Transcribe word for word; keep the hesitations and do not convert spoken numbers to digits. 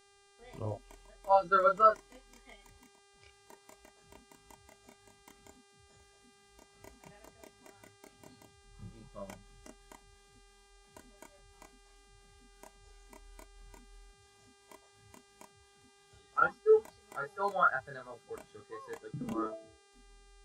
No. Azzal azzal. I still, I still want F N M L four to showcase it like tomorrow.